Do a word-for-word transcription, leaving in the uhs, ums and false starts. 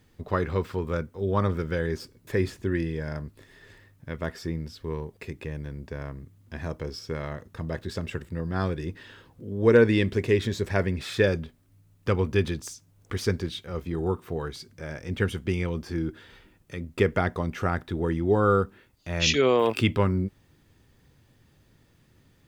I'm quite hopeful that one of the various phase three um, uh, vaccines will kick in and um, help us uh, come back to some sort of normality. What are the implications of having shed double digits percentage of your workforce uh, in terms of being able to uh, get back on track to where you were and sure. keep on